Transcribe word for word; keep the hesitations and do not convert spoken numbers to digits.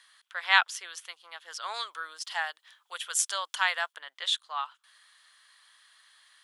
Perhaps he was thinking of his own bruised head, which was still tied up in a dishcloth.